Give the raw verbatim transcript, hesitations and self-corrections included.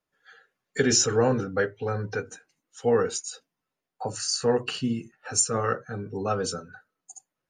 It is surrounded by planted forests of sorkhi, heather and lavizan.